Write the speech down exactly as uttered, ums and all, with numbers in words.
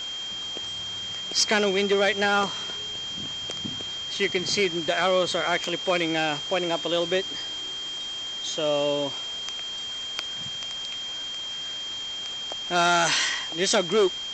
It's kind of windy right now. As you can see, the arrows are actually pointing uh, pointing up a little bit. So uh, this is our group.